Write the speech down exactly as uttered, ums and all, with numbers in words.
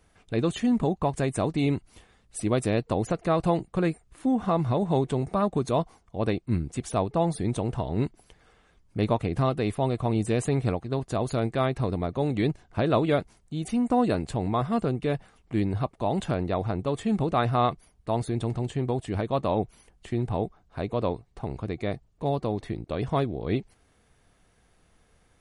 嚟到川普國際酒店，示威者堵塞交通，佢哋呼喊口號，仲包括咗我哋唔接受當選總統。美國其他地方嘅抗議者星期六亦都走上街頭同埋公園。喺紐約，二千多人從曼哈頓嘅聯合廣場遊行到川普大廈，當選總統川普住喺嗰度，川普喺嗰度同佢哋嘅過渡團隊開會。